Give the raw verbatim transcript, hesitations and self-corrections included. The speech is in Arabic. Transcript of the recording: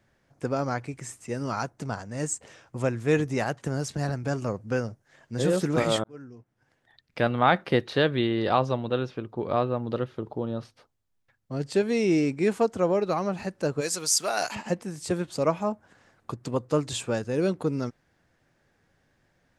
قعدت بقى مع كيكستيانو، وقعدت مع ناس، وفالفيردي، قعدت مع ناس ما يعلم بيها الا ربنا. انا ايه يا شفت الوحش اسطى، كله. كان معاك تشافي اعظم مدرس في الكو اعظم مدرب في الكون يا اسطى. هو تشافي جه فترة برضو عمل حتة كويسة، بس بقى حتة تشافي بصراحة كنت بطلت شوية تقريبا. كنا